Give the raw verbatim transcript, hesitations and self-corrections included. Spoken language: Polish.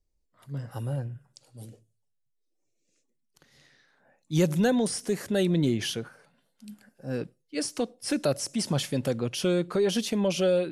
Amen. Amen. Amen. Jednemu z tych najmniejszych. Jest to cytat z Pisma Świętego. Czy kojarzycie może